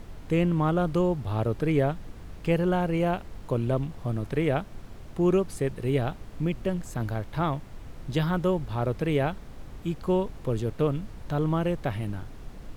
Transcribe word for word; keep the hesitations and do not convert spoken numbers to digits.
ᱛᱮᱱᱢᱟᱞᱟ ᱫᱚ ᱵᱷᱟᱨᱚᱛ ᱨᱮᱭᱟᱜ ᱠᱮᱨᱟᱞᱟ ᱨᱮᱭᱟᱜ ᱠᱳᱞᱞᱟᱢ ᱦᱚᱱᱚᱛ ᱨᱮᱭᱟᱜ ᱯᱩᱨᱩᱵᱽ ᱥᱮᱫ ᱨᱮᱭᱟᱜ ᱢᱤᱫᱴᱟᱝ ᱥᱟᱸᱜᱷᱟᱨ ᱴᱷᱟᱣ ᱡᱟᱦᱟᱸ ᱫᱚ ᱵᱷᱟᱨᱚᱛ ᱨᱮᱭᱟᱜ ᱤᱠᱳ ᱯᱚᱨᱡᱚᱴᱚᱱ ᱛᱟᱞᱢᱟ ᱨᱮ ᱛᱟᱦᱮᱱᱟ ᱾